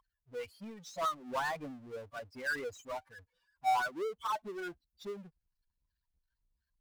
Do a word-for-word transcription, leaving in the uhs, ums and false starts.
the huge song Wagon Wheel by Darius Rucker. Uh, really popular tune.